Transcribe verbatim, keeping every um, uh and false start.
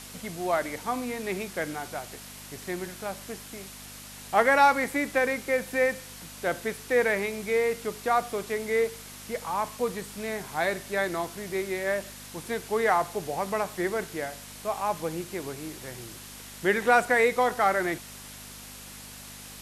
कि बुआ आ रही है, हम ये नहीं करना चाहते, इसलिए मिडिल क्लास पिसती है। अगर आप इसी तरीके से पिसते रहेंगे, चुपचाप सोचेंगे कि आपको जिसने हायर किया है, नौकरी दी है, उसने कोई आपको बहुत बड़ा फेवर किया है, तो आप वहीं के वहीं रहेंगे। मिडिल क्लास का एक और कारण है